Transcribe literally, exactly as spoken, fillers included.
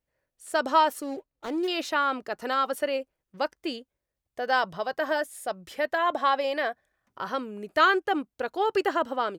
सभासु अन्येषां कथनावसरे वक्ति तदा भवतः सभ्यताभावेन अहं नितान्तं प्रकोपितः भवामि।